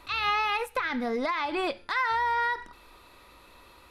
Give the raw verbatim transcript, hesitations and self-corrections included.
And it's time to light it up.